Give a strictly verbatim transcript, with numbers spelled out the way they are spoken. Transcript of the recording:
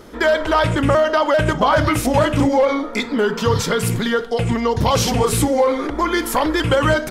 Dead like the murder where the Bible foretold. It make your chest plate open up a show soul. Bullet from the beret.